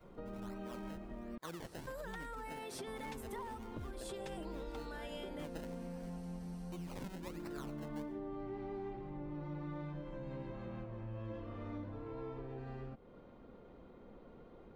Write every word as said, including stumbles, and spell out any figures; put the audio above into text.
Where should I stop pushing my enemy?